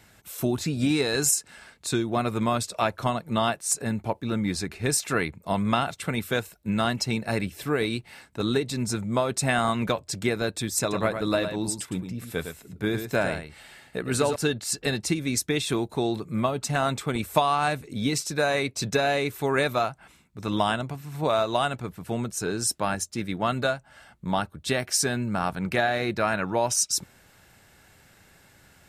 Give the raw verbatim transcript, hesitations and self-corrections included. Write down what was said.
forty years to one of the most iconic nights in popular music history. On March twenty-fifth, nineteen eighty-three, the legends of Motown got together to celebrate, celebrate the label's twenty-fifth birthday. It resulted in a T V special called Motown twenty-five, Yesterday, Today, Forever, with a lineup of, uh, lineup of performances by Stevie Wonder, Michael Jackson, Marvin Gaye, Diana Ross.